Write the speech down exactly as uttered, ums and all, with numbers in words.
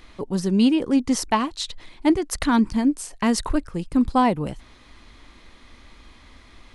It was immediately dispatched and its contents as quickly complied with.